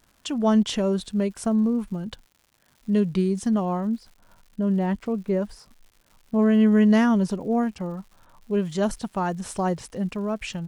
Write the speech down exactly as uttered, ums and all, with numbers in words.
one chose to make some movement. No deeds in arms, no natural gifts, nor any renown as an orator would have justified the slightest interruption.